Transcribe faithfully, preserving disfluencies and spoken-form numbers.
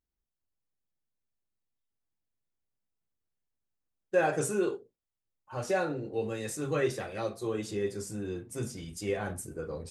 对啊，可是好像我们也是会想要做一些就是自己接案子的东